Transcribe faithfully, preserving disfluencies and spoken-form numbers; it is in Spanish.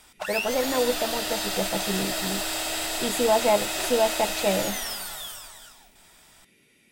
Pero pues él me gusta mucho, así que facilísimo. Y sí va a ser, sí va a estar chévere.